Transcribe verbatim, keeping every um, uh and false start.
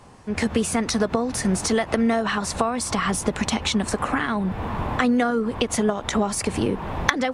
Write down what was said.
could be sent to the Boltons to let them know House Forrester has the protection of the crown. I know it's a lot to ask of you, and I